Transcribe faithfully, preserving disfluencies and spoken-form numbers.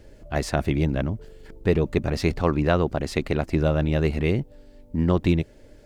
a esa vivienda, ¿no? Pero que parece que está olvidado, parece que la ciudadanía de Jerez no tiene